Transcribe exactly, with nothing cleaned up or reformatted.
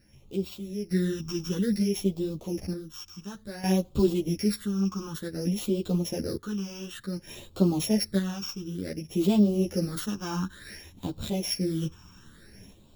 essayer de, de dialoguer, essayer de comprendre ce qui va pas, poser des questions, comment ça va au lycée, comment ça va au collège, que, comment ça se passe avec tes amis, comment ça va. Après, c'est